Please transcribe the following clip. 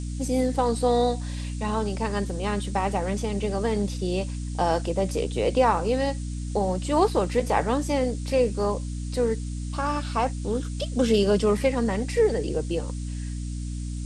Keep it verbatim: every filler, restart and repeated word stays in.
心放松，然后你看看怎么样去把甲状腺这个问题，呃，给它解决掉。因为我据我所知，甲状腺这个就是它还不并不是一个就是非常难治的一个病。